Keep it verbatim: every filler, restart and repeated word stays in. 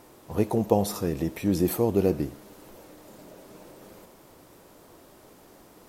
récompenserait les pieux efforts de l'abbé.